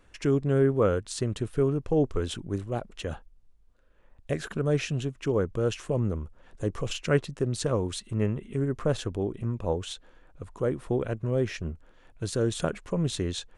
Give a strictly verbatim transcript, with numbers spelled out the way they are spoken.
Extraordinary words seemed to fill the paupers with rapture. Exclamations of joy burst from them. They prostrated themselves in an irrepressible impulse of grateful admiration, as though such promises